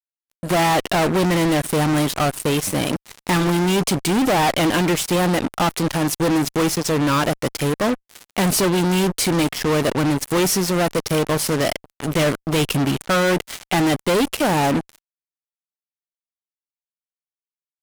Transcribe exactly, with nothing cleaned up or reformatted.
that uh, women and their families are facing. And we need to do that and understand that oftentimes women's voices are not at the table. And so we need to make sure that women's voices are at the table so that they can be heard and that they can